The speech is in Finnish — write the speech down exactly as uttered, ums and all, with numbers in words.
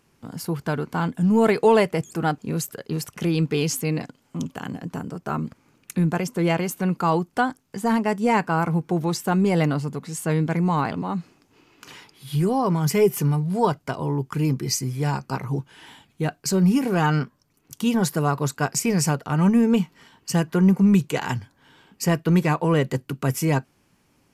suhtaudutaan nuori oletettuna just, just Greenpeacein tämän, tämän tota, ympäristöjärjestön kautta. Sähän käyt jääkarhupuvussa mielenosoituksessa ympäri maailmaa. Joo, mä oon seitsemän vuotta ollut Greenpeacein jääkarhu ja se on hirveän kiinnostavaa, koska siinä sä oot anonyymi, sä et ole niin kuin mikään. Sä et ole mikään oletettu, paitsi jää